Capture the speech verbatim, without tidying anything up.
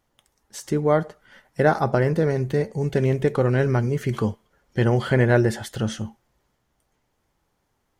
Stewart era aparentemente un teniente coronel magnífico, pero un general desastroso.